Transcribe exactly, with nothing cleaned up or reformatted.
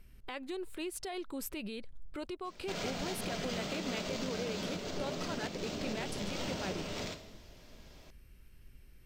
একজন ফ্রিস্টাইল কুস্তিগির প্রতিপক্ষের উভয় স্ক্যাপুলাকে ম্যাটে ধরে রেখে তৎক্ষণাৎ একটি ম্যাচ জিততে পারে।